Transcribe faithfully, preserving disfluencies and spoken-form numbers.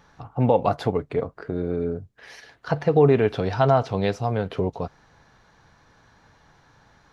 한번 맞춰볼게요. 그 카테고리를 저희 하나 정해서 하면 좋을 것 같아요.